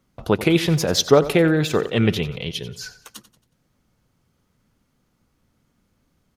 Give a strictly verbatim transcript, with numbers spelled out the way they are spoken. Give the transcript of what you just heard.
Applications as drug carriers or imaging agents.